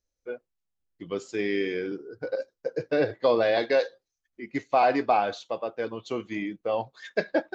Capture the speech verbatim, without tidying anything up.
que você colega e que fale baixo para a plateia não te ouvir. Então,